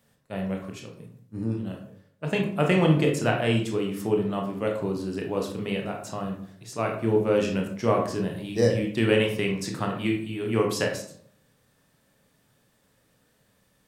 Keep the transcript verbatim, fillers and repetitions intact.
going record shopping. Mm-hmm. You know, I think I think when you get to that age where you fall in love with records, as it was for me at that time, it's like your version of drugs, isn't it? You yeah. you do anything to kind of you, you you're obsessed.